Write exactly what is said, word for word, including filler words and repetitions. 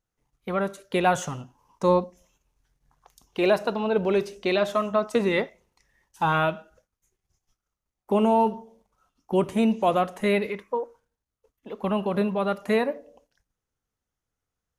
এবার হচ্ছে কেলাসন। তো কেলাসটা তোমাদের বলেছি, কেলাসনটা হচ্ছে যে কোনো কঠিন পদার্থের, এটা কোনো কঠিন পদার্থের